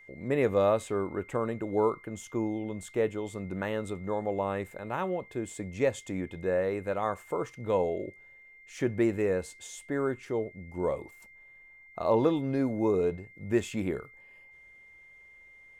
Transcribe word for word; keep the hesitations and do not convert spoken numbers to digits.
Many of us are returning to work and school and schedules and demands of normal life, and I want to suggest to you today that our first goal should be this: spiritual growth. A little new wood this year.